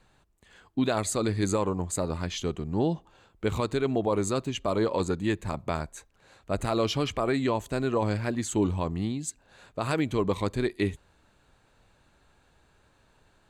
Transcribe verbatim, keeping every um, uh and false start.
او در سال هزار و نهصد و هشتاد و نه به خاطر مبارزاتش برای آزادی تبت و تلاش‌هاش برای یافتن راه حلی صلح‌آمیز و همینطور به خاطر احت...